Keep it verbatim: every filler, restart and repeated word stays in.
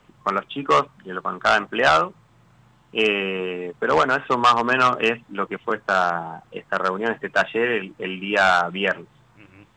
con los chicos y con cada empleado. Eh, pero bueno, eso más o menos es lo que fue esta esta reunión, este taller el, el día viernes.